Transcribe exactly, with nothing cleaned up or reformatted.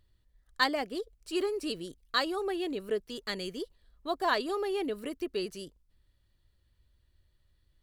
అలాగే చిరంజీవి అయోమయ నివృత్తి అనేది ఒక అయోమయ నివృత్తి పేజీ.